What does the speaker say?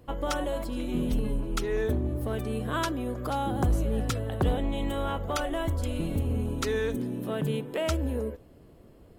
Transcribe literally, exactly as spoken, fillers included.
Apology, yeah, for the harm you caused me. I don't need no apology, yeah, for the pain you